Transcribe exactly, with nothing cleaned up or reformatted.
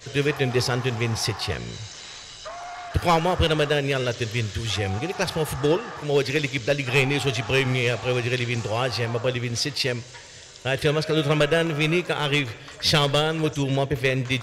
devait être descendu de septième. Trois mois après Ramadan, il y a la tête douzième. Il y a le classement football, comme on va dire l'équipe d'Aligrené, soit du premier, après on va dire les troisième, après les septième. Finalement, quand le Ramadan vient, quand arrive Chamban, moi tout le monde peut faire une